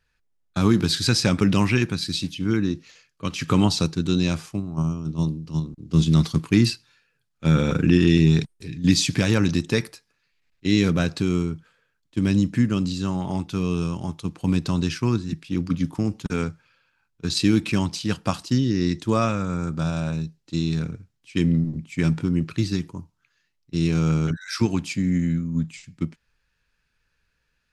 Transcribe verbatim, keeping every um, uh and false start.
Ah oui, parce que ça, c'est un peu le danger, parce que si tu veux, les, quand tu commences à te donner à fond hein, dans, dans, dans une entreprise, euh, les, les supérieurs le détectent et euh, bah, te, te manipulent en disant, en te, en te promettant des choses, et puis au bout du compte, euh, c'est eux qui en tirent parti, et toi, euh, bah, t'es, euh, tu es, tu es un peu méprisé, quoi. Et euh, le jour où tu, où tu peux